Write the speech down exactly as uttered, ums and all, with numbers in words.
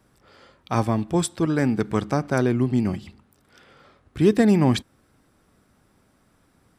Avamposturile îndepărtate ale lumii noi. Prietenii noștri